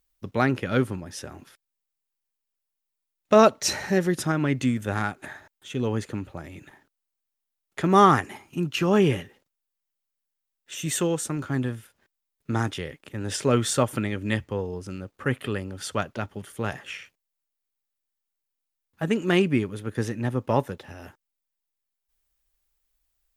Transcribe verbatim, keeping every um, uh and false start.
the blanket over myself. But every time I do that, she'll always complain. Come on, enjoy it. She saw some kind of magic in the slow softening of nipples and the prickling of sweat-dappled flesh. I think maybe it was because it never bothered her.